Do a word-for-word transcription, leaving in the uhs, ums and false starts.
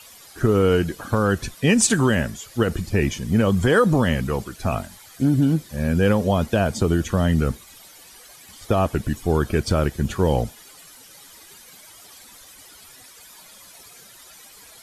could hurt Instagram's reputation, you know, their brand over time. Mm-hmm. And they don't want that, so they're trying to stop it before it gets out of control.